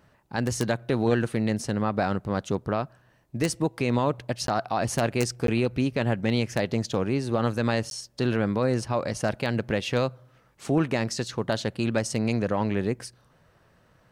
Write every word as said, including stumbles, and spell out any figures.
and the Seductive World of Indian Cinema by Anupama Chopra. This book came out at S R K's career peak and had many exciting stories. One of them I still remember is how S R K under pressure fooled gangster Chhota Shakeel by singing the wrong lyrics.